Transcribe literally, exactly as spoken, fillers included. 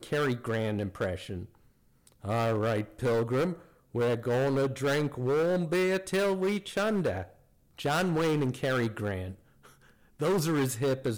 Cary Grant impression. All right, Pilgrim, we're gonna drink warm beer till we chunder. John Wayne and Cary Grant. Those are as hip as